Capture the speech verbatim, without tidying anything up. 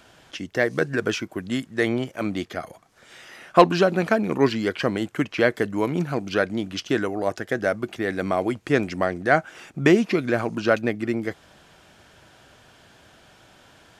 چی تایبەت لە بەشی کوردی دەنگی ئەمریکاوە. هەڵبژاردنەکانی ڕۆژی یەکشەمەی تورکیا کە دووەمین هەڵبژاردننی گشتیە لە وڵاتەکەدا بکرێت لە ماوەی پێنج مانگدا بە یەکێک لە هەڵبژاردنە گرنگە